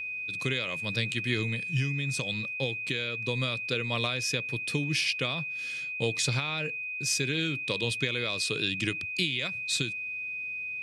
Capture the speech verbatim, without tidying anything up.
Korea, för man tänker på Heung-min Son, och eh, de möter Malaysia på torsdag, och så här ser det ut då. De spelar ju alltså i grupp E, Syd